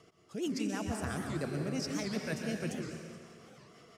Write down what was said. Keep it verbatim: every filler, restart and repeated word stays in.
เฮ้ยจริงๆแล้วภาษาอังกฤษแต่มันไม่ได้ใช้ในประเทศประเทศ